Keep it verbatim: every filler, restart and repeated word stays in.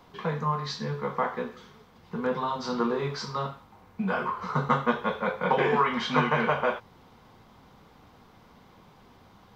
Played all this snooker back in the Midlands and the leagues and that? No. Boring snooker.